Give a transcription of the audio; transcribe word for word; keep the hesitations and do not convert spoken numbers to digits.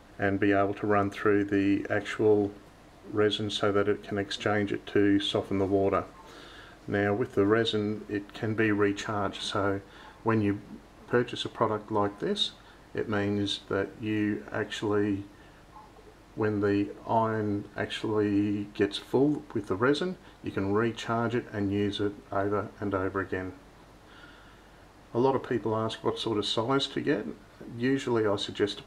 and be able to run through the actual resin so that it can exchange it to soften the water. Now with the resin it can be recharged, so when you purchase a product like this, it means that you actually, when the iron actually gets full with the resin, you can recharge it and use it over and over again. A lot of people ask what sort of size to get. Usually I suggest to